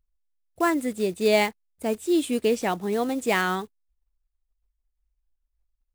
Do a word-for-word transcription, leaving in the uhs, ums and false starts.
罐子姐姐再继续给小朋友们讲。